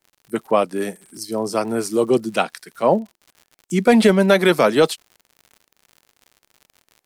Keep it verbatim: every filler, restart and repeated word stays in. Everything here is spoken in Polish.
wykłady związane z logodydaktyką i będziemy nagrywali od